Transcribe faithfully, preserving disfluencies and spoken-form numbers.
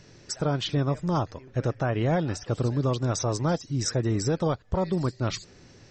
стран-членов НАТО. Это та реальность, которую мы должны осознать и, исходя из этого, продумать наш